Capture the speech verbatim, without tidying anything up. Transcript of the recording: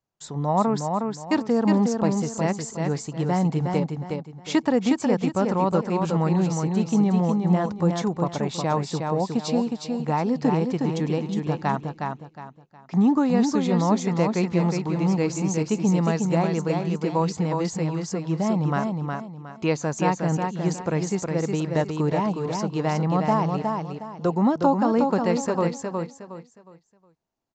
Su norus, ir tai ir mums pasiseks juos įgyvendinti. Ši tradicija taip pat rodo, kaip žmonių įsitikinimų net pačių paprasčiausių pokyčiai gali turėti didžiulę įtaką. Knygoje sužinosite, kaip jums būdingas įsitikinimas gali valdyti vos ne visą jūsų gyvenimą. Tiesą sakant, jis prasiskverbia į bet kurią jūsų gyvenimo dalį. Dauguma to, ką laikote savo